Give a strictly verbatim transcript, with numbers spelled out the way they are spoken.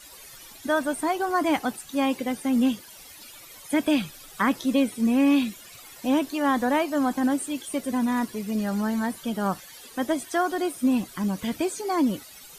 どうぞ最後までお付き合いくださいね。さて、秋ですね。秋はドライブも楽しい季節だなというふうに思いますけど、私ちょうどですね、あの、蓼科に